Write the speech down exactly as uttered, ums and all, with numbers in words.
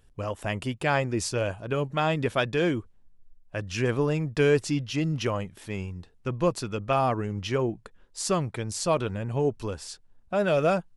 Well, thank you kindly, sir. I don't mind if I do. A drivelling, dirty gin-joint fiend, the butt of the bar-room joke, sunk and sodden and hopeless. Another?